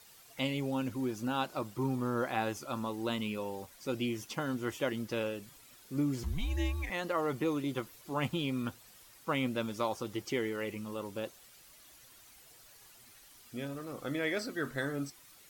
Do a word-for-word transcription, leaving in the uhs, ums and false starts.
anyone who is not a boomer as a millennial. So these terms are starting to lose meaning, and our ability to frame frame them is also deteriorating a little bit. Yeah, I don't know. I mean, I guess if your parents